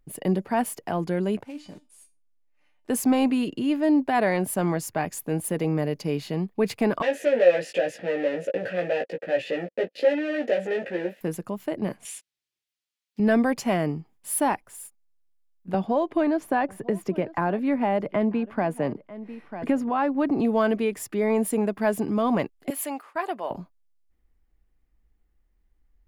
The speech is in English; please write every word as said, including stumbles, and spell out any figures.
and depressed elderly patients. This may be even better in some respects than sitting meditation, which can also lower stress hormones and combat depression, but generally doesn't improve physical fitness. Number ten. Sex. The whole point of sex is to get out of your head and be present. Because why wouldn't you want to be experiencing the present moment? It's incredible.